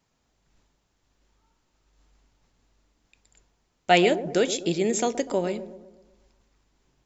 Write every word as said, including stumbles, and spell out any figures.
поет дочь ирины салтыковой